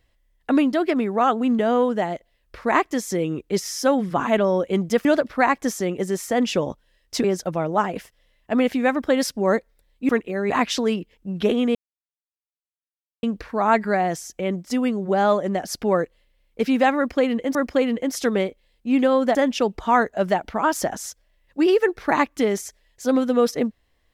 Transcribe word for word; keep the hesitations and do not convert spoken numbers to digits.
I mean, don't get me wrong. We know that practicing is so vital and different. We know that practicing is essential to areas of our life. I mean, if you've ever played a sport, you're in an area actually gaining progress and doing well in that sport. If you've ever played an, ever played an instrument, you know that essential part of that process. We even practice some of the most important